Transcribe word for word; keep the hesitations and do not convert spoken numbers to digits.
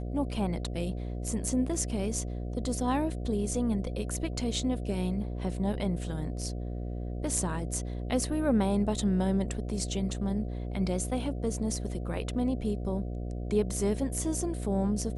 nor can it be, since in this case the desire of pleasing and the expectation of gain have no influence. Besides, as we remain but a moment with these gentlemen, and as they have business with a great many people, the observances and forms of